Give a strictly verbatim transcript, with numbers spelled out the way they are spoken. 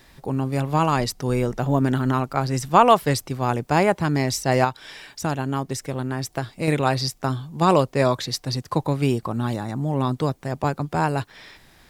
kun on vielä valaistuilta. Huomennahan alkaa siis valofestivaali Päijät-Hämeessä ja saadaan nautiskella näistä erilaisista valoteoksista sit koko viikon ajan. Ja mulla on tuottaja paikan päällä